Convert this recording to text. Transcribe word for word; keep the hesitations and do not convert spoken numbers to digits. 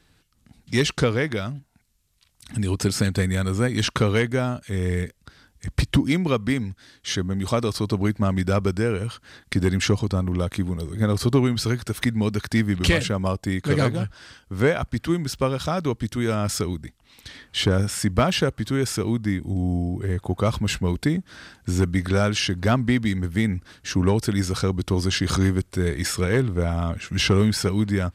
יש כרגע, אני רוצה לסיים את העניין הזה, יש כרגע אה, פיתויים רבים שבמיוחד ארצות הברית מעמידה בדרך כדי למשוך אותנו לכיוון הזה. כן, ארצות הברית משחק תפקיד מאוד אקטיבי במה כן, שאמרתי כרגע, לגמרי. והפיתוי מספר אחד הוא הפיתוי הסעודי. שהסיבה שהפיתוי הסעודי הוא אה, כל כך משמעותי, זה בגלל שגם ביבי מבין שהוא לא רוצה להיזכר בתור זה שהחריב את אה, ישראל, והשלום עם סעודיה